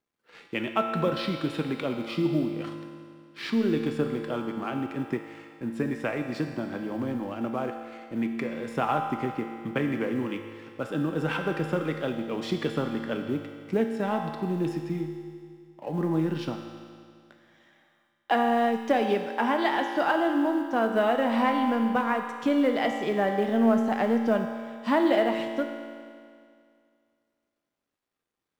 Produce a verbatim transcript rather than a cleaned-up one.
يعني أكبر شيء كسر لك قلبك شيء هو يا أختي؟ شو اللي كسر لك قلبك مع أنك أنت إنسانة سعيدة جدا هاليومين، وأنا بعرف أنك سعادتك هيك مبينة بعيوني، بس أنه إذا حدا كسر لك قلبك أو شيء كسر لك قلبك ثلاث ساعات بتكوني نسيتيه، عمره ما يرجع. آه طيب هلأ السؤال المنتظر، هل من بعد كل الأسئلة اللي غنوة سألتهم هل رح تط